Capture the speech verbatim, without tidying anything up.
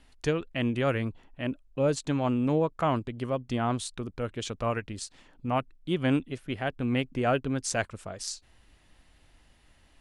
still enduring, and urged him on no account to give up the arms to the Turkish authorities, not even if we had to make the ultimate sacrifice.